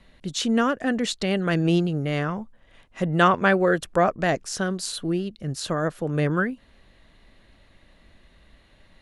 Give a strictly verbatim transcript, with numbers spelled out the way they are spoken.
Did she not understand my meaning now? Had not my words brought back some sweet and sorrowful memory?